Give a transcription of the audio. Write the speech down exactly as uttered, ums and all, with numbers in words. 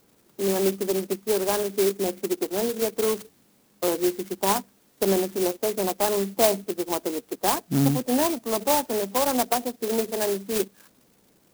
Μια μη κυβερνητική οργάνωση με εξειδικευμένους γιατρούς, διότι φυσικά και με νοσηλευτές για να κάνουν τεστ δειγματοληπτικά. Mm. Και από την άλλη πλωτό ασθενοφόρα να πάει στη στιγμή σε ένα νησί